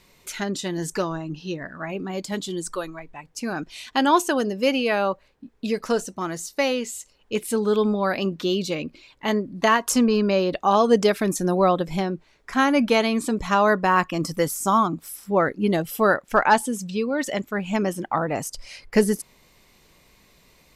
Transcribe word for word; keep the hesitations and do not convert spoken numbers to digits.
attention is going here, right? My attention is going right back to him. And also in the video, you're close up on his face. It's a little more engaging. And that to me made all the difference in the world of him kind of getting some power back into this song for, you know, for, for us as viewers and for him as an artist. Because it's